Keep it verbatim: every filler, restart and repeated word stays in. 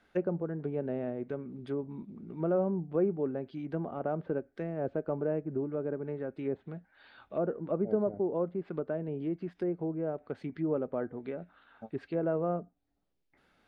अरे कंपोनेंट भैया नया है एकदम, जो मतलब हम वही बोल रहे हैं कि एकदम आराम से रखते हैं, ऐसा कमरा है कि धूल वगैरह भी नहीं जाती है इसमें। और अभी तो हम अच्छा। आपको और चीज़ से बताए नहीं, ये चीज़ तो एक हो गया आपका सीपीयू वाला पार्ट हो गया। हाँ। इसके अलावा